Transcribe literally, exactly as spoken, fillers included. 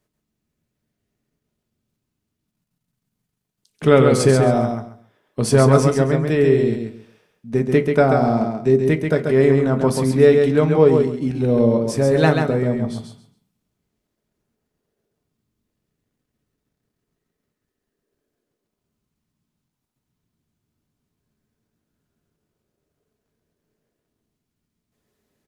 Claro, o sea, o sea, básicamente detecta, detecta que hay una posibilidad de quilombo y, y lo, se adelanta, digamos.